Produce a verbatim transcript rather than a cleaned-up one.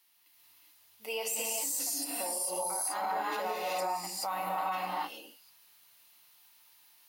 The assistant principals are Amber Jones and Brian Heineke.